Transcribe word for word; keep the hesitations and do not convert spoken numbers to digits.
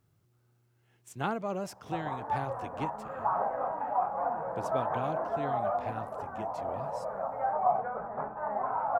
It's not about us clearing a path to get to him, but it's about God clearing a path to get to us.